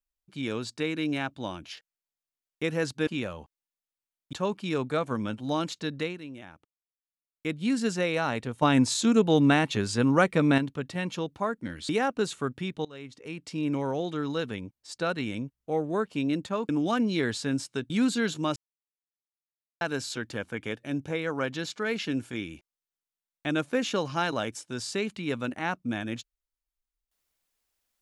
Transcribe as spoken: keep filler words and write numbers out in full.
Tokyo's dating app launch. It has been Tokyo. Tokyo government launched a dating app. It uses A I to find suitable matches and recommend potential partners. The app is for people aged eighteen or older living, studying, or working in Tokyo. In one year since the users must have a status certificate and pay a registration fee. An official highlights the safety of an app managed